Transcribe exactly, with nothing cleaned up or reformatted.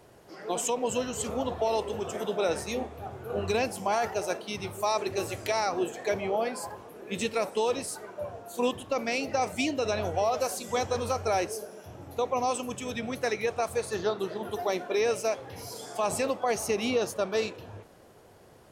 Nós somos hoje o segundo polo automotivo do Brasil, com grandes marcas aqui de fábricas de carros, de caminhões e de tratores, fruto também da vinda da New Roda há cinquenta anos atrás. Então, para nós, é um motivo de muita alegria estar festejando junto com a empresa, fazendo parcerias também